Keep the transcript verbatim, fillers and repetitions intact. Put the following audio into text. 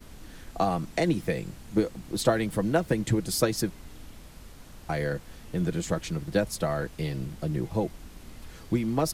Um, anything, starting from nothing to a decisive fire in the destruction of the Death Star in A New Hope. We must